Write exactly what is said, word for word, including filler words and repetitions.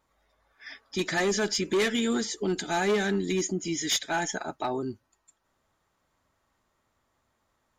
Die Kaiser Tiberius und Trajan ließen diese Straße erbauen.